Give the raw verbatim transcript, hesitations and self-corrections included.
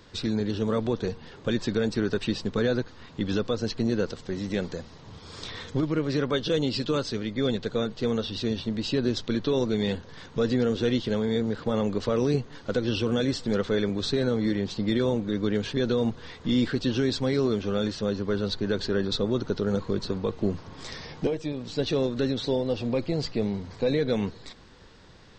Сильный режим работы. Полиция гарантирует общественный порядок и безопасность кандидатов в президенты. Выборы в Азербайджане и ситуация в регионе. Такова тема нашей сегодняшней беседы с политологами Владимиром Жарихиным и Мехманом Гафарлы, а также с журналистами Рафаэлем Гусейновым, Юрием Снегиревым, Григорием Шведовым и Хатиджой Исмаиловым, журналистом азербайджанской редакции «Радио Свобода», который находится в Баку. Давайте сначала дадим слово нашим бакинским коллегам.